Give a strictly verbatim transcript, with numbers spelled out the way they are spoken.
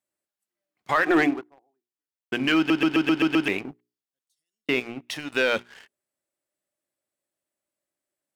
partnering with the new the, the, the, the, the, the, to the